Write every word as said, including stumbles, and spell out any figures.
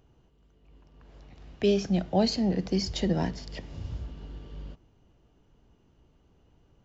песни осень две тысячи двадцать